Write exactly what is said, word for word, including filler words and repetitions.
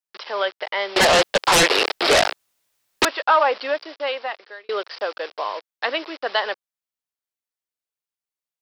until, like, the end of like, the party. Yeah. Which, oh, I do have to say that Gertie looks so good bald. I think we said that in a